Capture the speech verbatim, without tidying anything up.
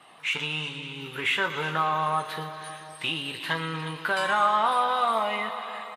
Shri Vrishabhanath तीर्थंकराय